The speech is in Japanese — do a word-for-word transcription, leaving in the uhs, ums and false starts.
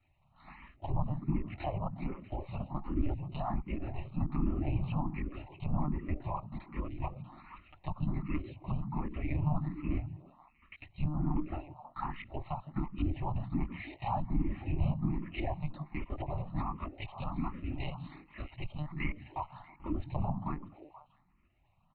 この学級会は中高生ごとによって安定がですね、という印象を受けて、昨までで変わってきております。特にですね、低い声というのはですね、柔軟剤を可視化させる印象ですね、相手にですね、植え付けやすいということがですね、分かってきておりますので、比較的ですね、あ、この人の声